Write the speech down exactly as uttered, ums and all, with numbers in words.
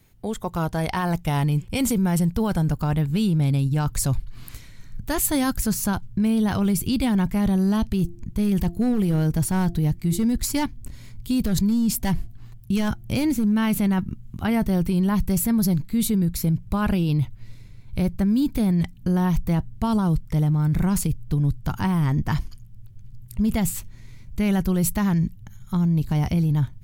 uskokaa tai älkää, niin ensimmäisen tuotantokauden viimeinen jakso. Tässä jaksossa meillä olisi ideana käydä läpi teiltä kuulijoilta saatuja kysymyksiä. Kiitos niistä. Ja ensimmäisenä ajateltiin lähteä semmoisen kysymyksen pariin, että miten lähteä palauttelemaan rasittunutta ääntä. Mitäs teillä tulisi tähän, Annika ja Elina,